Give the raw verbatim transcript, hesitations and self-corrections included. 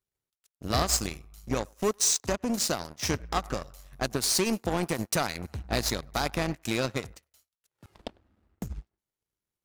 Lastly, your foot stepping sound should occur at the same point in time as your backhand clear hit.